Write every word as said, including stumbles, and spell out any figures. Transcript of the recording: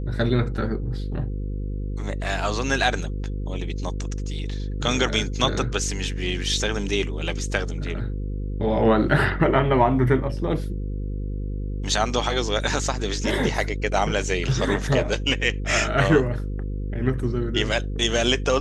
خلينا نكتفي بس. م- اظن الارنب هو اللي بيتنطط كتير. كانجر بيتنطط آه، بس مش بي- بيستخدم ديله، ولا بيستخدم ديله. هو هو ال- الأرنب عنده تيل أصلا. مش عنده حاجة صغيرة صح، ده مش ديل، دي حاجة كده عاملة زي الخروف كده. آه، اه. أيوه، هينطوا زي ما يبقى يبقى اللي انت